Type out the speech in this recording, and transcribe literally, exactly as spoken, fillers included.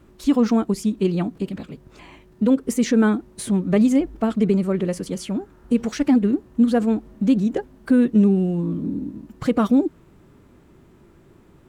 qui rejoint aussi Élian et Quimperlé. Donc ces chemins sont balisés par des bénévoles de l'association et pour chacun d'eux, nous avons des guides que nous préparons.